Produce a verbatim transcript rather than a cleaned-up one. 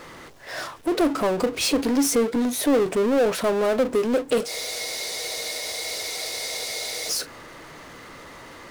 O da kanka bir şekilde sevgilisi olduğunu ortamlarda belli et.